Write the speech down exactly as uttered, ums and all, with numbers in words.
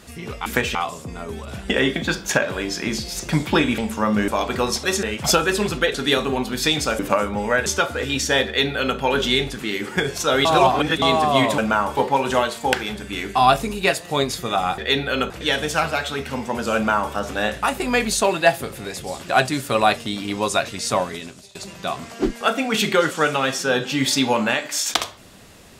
A fish out of nowhere. Yeah, you can just tell he's, he's completely for a move because this is so this one's a bit to the other ones we've seen so far home already. Stuff that he said in an apology interview. So he's got oh, the interview oh. to mouth to apologise for the interview. Oh, I think he gets points for that. In an yeah, this has actually come from his own mouth, hasn't it? I think maybe solid effort for this one. I do feel like he, he was actually sorry and it was just dumb. I think we should go for a nice uh, juicy one next.